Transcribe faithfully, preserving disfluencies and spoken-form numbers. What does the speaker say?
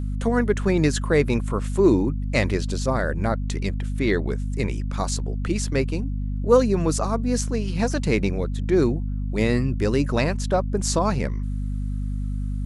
Torn between his craving for food and his desire not to interfere with any possible peacemaking, William was obviously hesitating what to do when Billy glanced up and saw him.